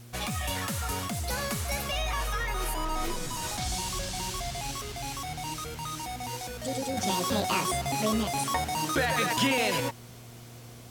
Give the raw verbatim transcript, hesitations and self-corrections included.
D J K S Remix. Back again.